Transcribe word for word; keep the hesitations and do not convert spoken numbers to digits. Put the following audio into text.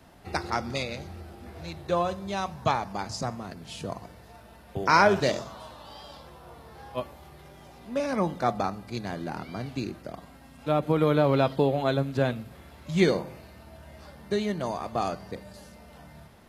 Ta kami ni Doña Baba sa mansion. Oh, Alden, oh. meron ka bang kinalaman dito? Wala po, Lola. Wala po akong alam dyan. You, do you know about this?